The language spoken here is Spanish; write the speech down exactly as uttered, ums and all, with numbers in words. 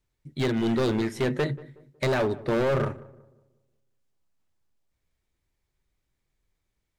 Y El Mundo dos mil siete, el autor